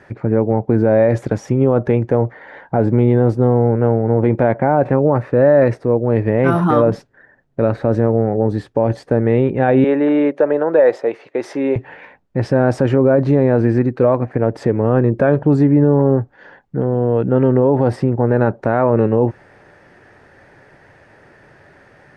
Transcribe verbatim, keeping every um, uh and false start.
Tem que fazer alguma coisa extra assim, ou até então as meninas não, não, não vêm pra cá, tem alguma festa ou algum evento que Aham. elas, elas fazem algum- alguns esportes também, e aí ele também não desce, aí fica esse, essa, essa jogadinha, e às vezes ele troca final de semana e tal, inclusive no, no, no ano novo, assim, quando é Natal, ano novo.